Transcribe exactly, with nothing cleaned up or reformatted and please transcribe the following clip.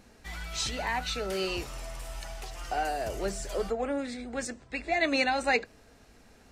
she actually uh, was the one who was a big fan of me, and I was like,